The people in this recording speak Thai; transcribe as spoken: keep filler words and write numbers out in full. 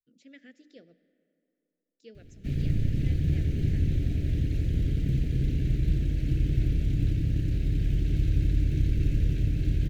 ใช่ไหมคะที่เกี่ยวกับเกี่ยวกับสมัยนี้